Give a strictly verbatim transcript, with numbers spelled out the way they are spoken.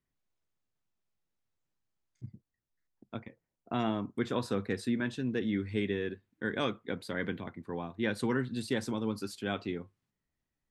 Okay. Um, which also, okay, so you mentioned that you hated, or oh, I'm sorry, I've been talking for a while. Yeah, so what are just, yeah, some other ones that stood out to you?